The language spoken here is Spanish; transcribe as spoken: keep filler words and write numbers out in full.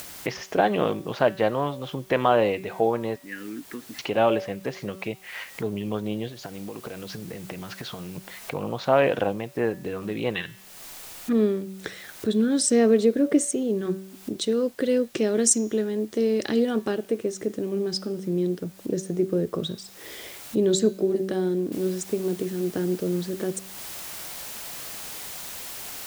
es extraño, o sea, ya no, no es un tema de, de jóvenes, ni adultos, ni siquiera adolescentes, sino que los mismos niños están involucrándose en, en temas que son, que uno no sabe realmente de, de dónde vienen. Hmm, Pues no lo sé, a ver, yo creo que sí y no. Yo creo que ahora simplemente hay una parte que es que tenemos más conocimiento de este tipo de cosas y no se ocultan, no se estigmatizan tanto, no se tachan